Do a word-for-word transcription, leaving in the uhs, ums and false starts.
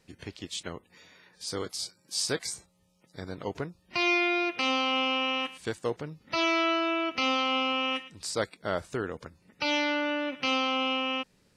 you pick each note. So it's sixth, and then open, fifth open, and sec uh, third open.